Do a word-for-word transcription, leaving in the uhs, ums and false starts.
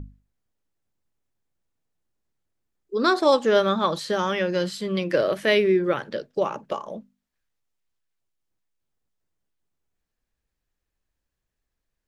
我那时候觉得蛮好吃，好像有一个是那个飞鱼软的挂包。